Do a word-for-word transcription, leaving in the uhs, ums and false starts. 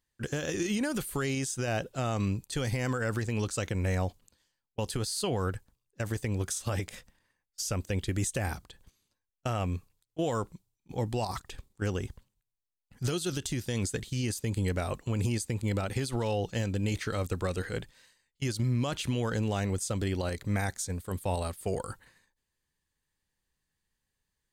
Uh, you know the phrase that um, to a hammer, everything looks like a nail? Well, to a sword, everything looks like something to be stabbed um, or or blocked, really. Those are the two things that he is thinking about when he is thinking about his role and the nature of the Brotherhood. He is much more in line with somebody like Maxson from Fallout four.